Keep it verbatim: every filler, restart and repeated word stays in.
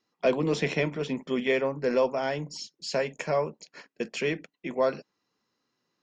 Algunos ejemplos incluyeron The Love Ain't Psycho, The Trip y Wall